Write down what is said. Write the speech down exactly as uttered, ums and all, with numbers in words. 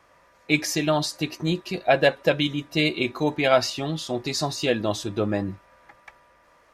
Excellence technique, adaptabilité et coopération sont essentielles dans ce domaine.